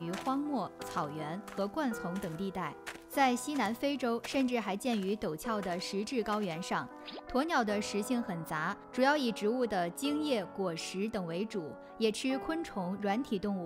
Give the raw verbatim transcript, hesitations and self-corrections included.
于荒漠、草原和灌丛等地带。在西南非洲，甚至还见于陡峭的石质高原上。鸵鸟的食性很杂，主要以植物的茎叶、果实等为主，也吃昆虫、软体动物。